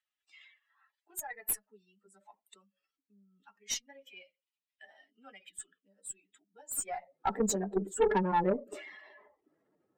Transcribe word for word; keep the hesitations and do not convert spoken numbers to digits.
Questa ragazza qui cosa ha fatto? Mm, a prescindere che eh, non è più sul, eh, su YouTube, si è ha cancellato il suo canale